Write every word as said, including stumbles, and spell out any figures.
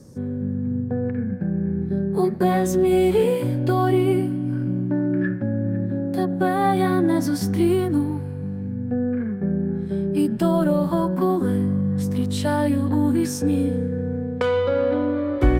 У безмірі доріг тебе я не зустріну, і дорого, коли зустрічаю у вісні.